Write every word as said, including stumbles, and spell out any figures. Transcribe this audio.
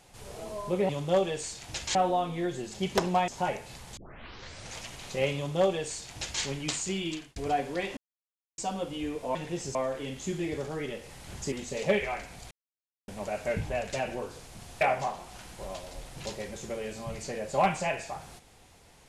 Look at it. You'll notice how long yours is. Keep in mind tight. Okay, and you'll notice when you see what I've written, some of you are, this is, are in too big of a hurry to see you say, hey, I know that bad, bad, bad word. Yeah, mom. Well, okay, Mister Billy doesn't let me say that, so I'm satisfied.